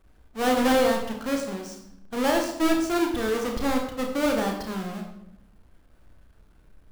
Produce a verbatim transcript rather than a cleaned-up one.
Right away after Christmas, unless Fort Sumter is attacked before that time.